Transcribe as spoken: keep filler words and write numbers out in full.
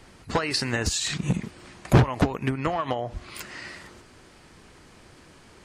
place in this quote-unquote new normal,